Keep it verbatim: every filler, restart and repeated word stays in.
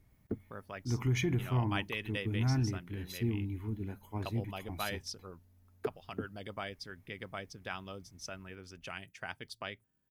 Le clocher de forme octogonale est placé au niveau de la croisée du transept.